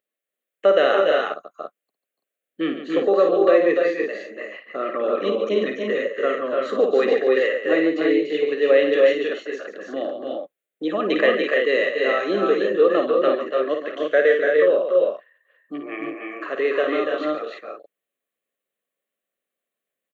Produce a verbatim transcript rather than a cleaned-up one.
ただ、うん、そこが問題でですね、あのインドってあのすごく美味しくて、毎日食事はエンジョイエンジョイしてるんですけども、日本に帰ってきて、インドでどんなものを食べたのって聞かれると、うん、カレーだなとしか